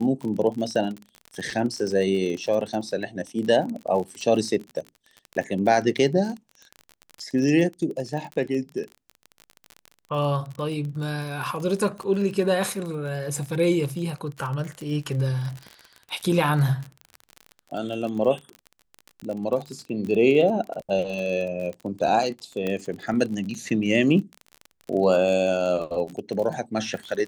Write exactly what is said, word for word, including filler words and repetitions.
ممكن بروح مثلا في خمسة زي شهر خمسة اللي احنا فيه ده او في شهر ستة، لكن بعد كده اسكندرية بتبقى زحمة جدا. اه طيب، ما حضرتك قول لي كده اخر آه، سفرية فيها كنت عملت ايه كده؟ احكي لي عنها. انا لما رحت لما رحت اسكندرية آه كنت قاعد في في محمد نجيب في ميامي، و- وكنت بروح اتمشى في خالد